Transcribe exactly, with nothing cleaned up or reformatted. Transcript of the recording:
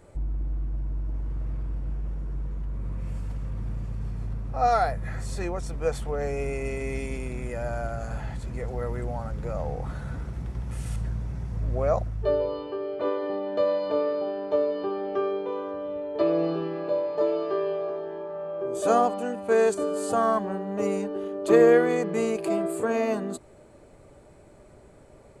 Alright, let's see, what's the best way uh, to get where we want to go? Well, softer past the summer, me and Terry became friends.